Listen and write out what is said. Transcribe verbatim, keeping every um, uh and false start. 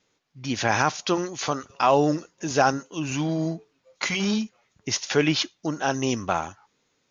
Die Verhaftung von Aung San Suu Kyi ist völlig unannehmbar.